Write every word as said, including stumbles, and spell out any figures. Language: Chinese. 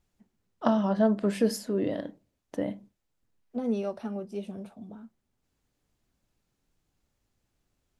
啊，好像不是溯源，对。那你有看过《寄生虫》吗？